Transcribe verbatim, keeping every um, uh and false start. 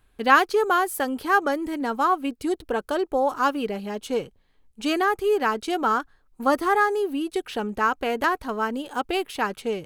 રાજ્યમાં સંખ્યાબંધ નવા વિદ્યુત પ્રકલ્પો આવી રહ્યા છે, જેનાથી રાજ્યમાં વધારાની વીજ ક્ષમતા પેદા થવાની અપેક્ષા છે.